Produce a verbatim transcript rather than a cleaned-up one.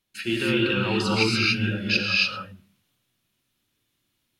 Feder genauso schnell wie ein Stein.